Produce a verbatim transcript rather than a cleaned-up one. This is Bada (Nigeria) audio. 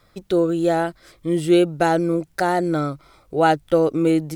Itoria nzue banu kana wato med